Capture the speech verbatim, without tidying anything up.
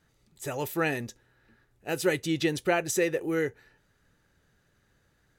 Tell a friend. That's right, D Gen's proud to say that we're